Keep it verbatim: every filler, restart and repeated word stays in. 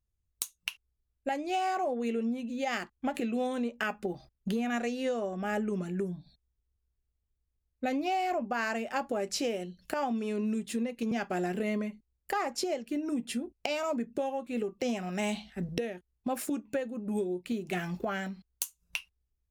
Lanyero owilo nyig yat ma kilwongo ni apple gin aryo ma alum alum lanyero obaro i apple acel ka omiyo nucune ki nyampala reme ka acel ki nucu en obipoko ki lutinone adek ma pud pe gudwogo ki i gang kwan.